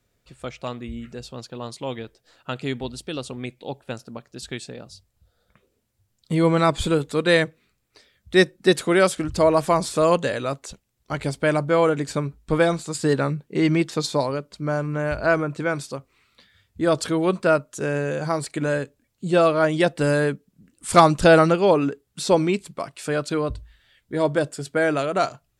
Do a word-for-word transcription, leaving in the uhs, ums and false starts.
i första hand i det svenska landslaget. Han kan ju både spela som mitt- och vänsterback, det ska ju sägas. Jo, men absolut. Och det, det, det tror jag skulle tala för hans fördel, att han kan spela både liksom på vänstersidan i mittförsvaret, men eh, även till vänster. Jag tror inte att eh, han skulle göra en jätteframträdande roll som mittback, för jag tror att vi har bättre spelare där.